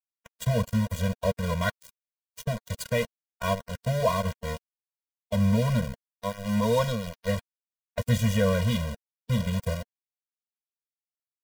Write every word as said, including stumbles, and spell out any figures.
toogtyve procent oplever maks to til tre gode arbejdsdage om måneden. Om måneden, ja. Og det synes jeg jo er helt, helt vildt.